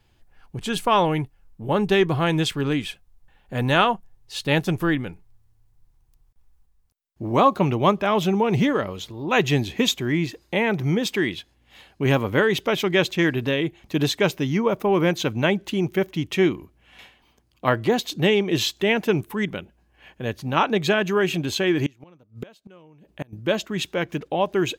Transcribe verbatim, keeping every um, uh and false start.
which is following one day behind this release. And now, Stanton Friedman. Welcome to one thousand one Heroes, Legends, Histories, and Mysteries. We have a very special guest here today to discuss the U F O events of nineteen fifty-two. Our guest's name is Stanton Friedman, and it's not an exaggeration to say that he's one of the best known and best respected authors